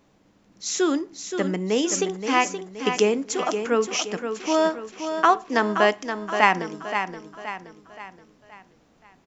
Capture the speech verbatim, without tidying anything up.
Soon, Soon the menacing pack began to approach the poor, outnumbered family.